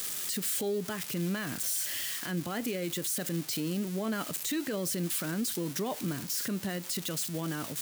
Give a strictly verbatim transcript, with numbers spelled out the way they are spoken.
to fall back in maths. And by the age of seventeen, one out of two girls in France will drop maths compared to just one out of